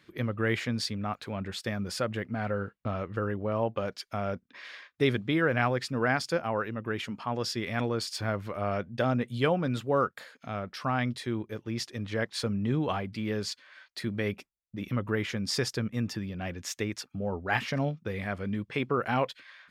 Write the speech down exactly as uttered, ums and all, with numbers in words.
Immigration seem not to understand the subject matter uh, very well, but uh, David Bier and Alex Nowrasteh, our immigration policy analysts, have uh, done yeoman's work uh, trying to at least inject some new ideas to make the immigration system into the United States more rational. They have a new paper out